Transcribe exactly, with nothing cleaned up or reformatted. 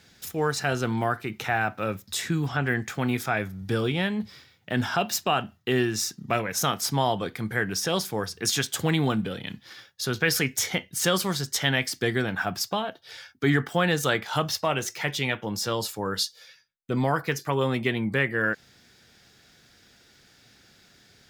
Salesforce has a market cap of two hundred twenty-five billion dollars, and HubSpot is, by the way, it's not small, but compared to Salesforce, it's just twenty-one billion dollars. So it's basically ten, Salesforce is ten x bigger than HubSpot. But your point is like HubSpot is catching up on Salesforce. The market's probably only getting bigger.